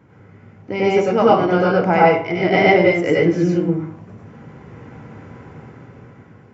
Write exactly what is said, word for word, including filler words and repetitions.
There is a clock on another pipe, and the air vents at the zoo.